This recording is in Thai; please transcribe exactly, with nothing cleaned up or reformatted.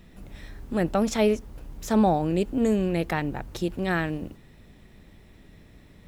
เหมือนต้องใช้สมองนิดนึงในการแบบคิดงาน